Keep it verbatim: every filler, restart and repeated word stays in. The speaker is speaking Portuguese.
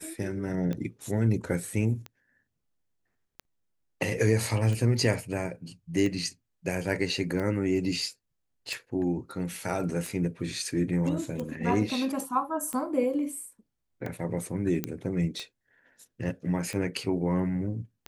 cena icônica, assim. É, eu ia falar exatamente essa, da, deles, das águias chegando e eles, tipo, cansados, assim, depois de destruírem os Sim, anéis, basicamente a salvação deles. a salvação deles, exatamente. É uma cena que eu amo.